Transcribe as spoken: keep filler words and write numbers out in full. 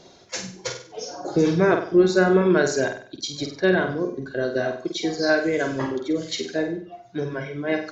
Ku mpapuro zamamaza iki gitaramo bigaragara ko kizabera mu Mujyi wa Kigali mu mahema y'Akarere